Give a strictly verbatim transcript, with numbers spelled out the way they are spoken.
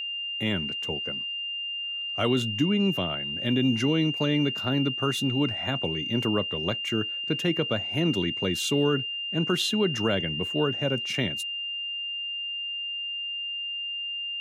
And Tolkien. I was doing fine and enjoying playing the kind of person who would happily interrupt a lecture to take up a handily placed sword and pursue a dragon before it had a chance